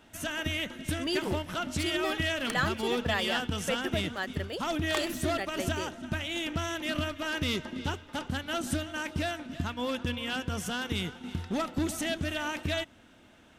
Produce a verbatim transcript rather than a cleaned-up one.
మీరు చిన్న లాంఛన ప్రాయ పెట్టుబడి మాత్రమే చేస్తున్నట్లయితే